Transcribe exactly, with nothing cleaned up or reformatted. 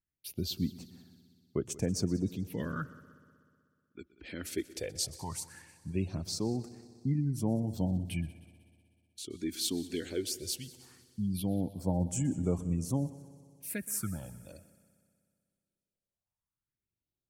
this week. Which tense are we looking for? The perfect tense, of course. They have sold. Ils ont vendu. So they've sold their house this week. Ils ont vendu leur maison cette semaine.